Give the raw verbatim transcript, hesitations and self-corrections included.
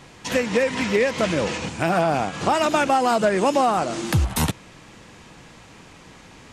Tem David Guetta, meu. Olha mais balada aí, vambora.